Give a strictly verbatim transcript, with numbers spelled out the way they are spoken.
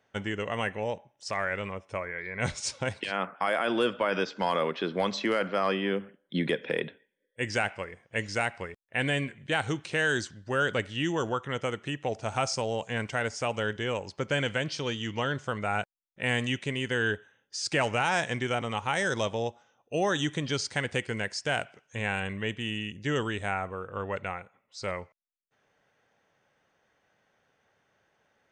do the, I'm like, well, sorry, I don't know what to tell you. You know, it's like, yeah, I, I live by this motto, which is once you add value, you get paid. Exactly. Exactly. And then, yeah, who cares where, like you were working with other people to hustle and try to sell their deals. But then eventually you learn from that and you can either scale that and do that on a higher level, or you can just kind of take the next step and maybe do a rehab or, or whatnot. So